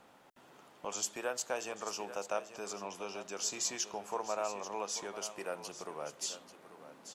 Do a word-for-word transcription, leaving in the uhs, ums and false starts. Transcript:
Els aspirants que hagin resultat aptes en els dos exercicis conformaran la relació d'aspirants aprovats.